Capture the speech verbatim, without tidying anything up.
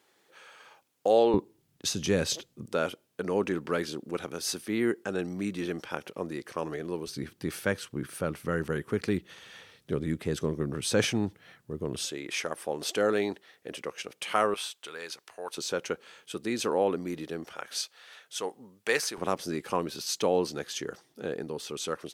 all suggest that a no-deal Brexit would have a severe and immediate impact on the economy. In other words, the, the effects we felt very, very quickly. You know, the U K is going to go into recession. We're going to see a sharp fall in sterling, introduction of tariffs, delays at ports, et cetera. So these are all immediate impacts. So basically what happens in the economy is it stalls next year uh, in those sort of circumstances.